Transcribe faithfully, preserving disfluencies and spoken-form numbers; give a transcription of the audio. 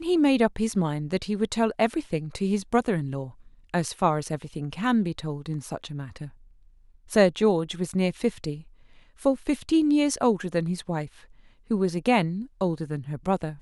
He made up his mind that he would tell everything to his brother-in-law, as far as everything can be told in such a matter. Sir George was near fifty, full fifteen years older than his wife, who was again older than her brother.